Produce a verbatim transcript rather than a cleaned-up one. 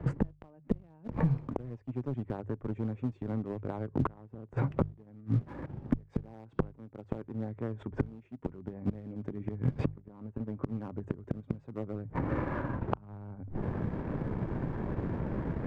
z té palety je. To je hezký, že to říkáte, protože naším cílem bylo právě ukázat lidem, jak se dá s paletami pracovat i v nějaké subtilnější podobě, nejenom tedy, že si uděláme ten venkovní nábytek, o kterém jsme se bavili. A